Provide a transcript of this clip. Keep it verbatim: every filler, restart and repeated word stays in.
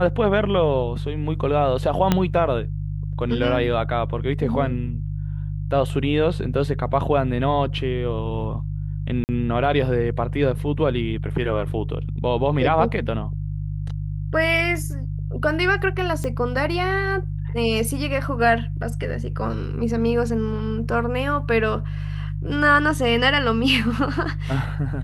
después de verlo soy muy colgado. O sea, juegan muy tarde con el Ujú, horario de acá, porque viste que ujú. juegan en Estados Unidos, entonces capaz juegan de noche o en horarios de partido de fútbol y prefiero ver fútbol. ¿Vos, vos Sí, mirás pues. básquet o no? Pues cuando iba creo que en la secundaria eh, sí llegué a jugar básquet así con mis amigos en un torneo, pero no, no sé, no era lo mío.